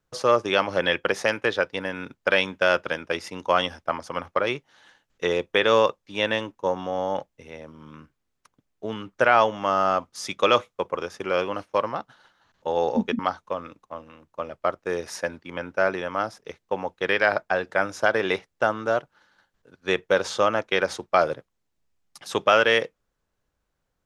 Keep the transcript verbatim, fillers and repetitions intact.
digamos, en el presente ya tienen treinta, treinta y cinco años, están más o menos por ahí, eh, pero tienen como em, un trauma psicológico, por decirlo de alguna forma, o, o que más con, con- con la parte sentimental y demás, es como querer a- alcanzar el estándar de persona que era su padre. Su padre